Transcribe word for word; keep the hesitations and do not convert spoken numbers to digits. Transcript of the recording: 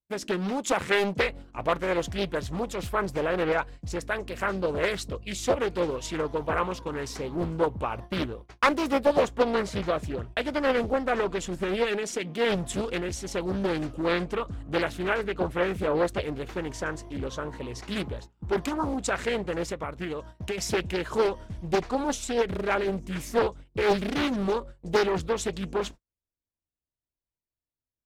Es que mucha gente, aparte de los Clippers, muchos fans de la N B A se están quejando de esto, y sobre todo si lo comparamos con el segundo partido. Antes de todo os pongo en situación. Hay que tener en cuenta lo que sucedió en ese Game dos, en ese segundo encuentro de las finales de conferencia oeste entre Phoenix Suns y Los Ángeles Clippers. Porque hubo mucha gente en ese partido que se quejó de cómo se ralentizó el ritmo de los dos equipos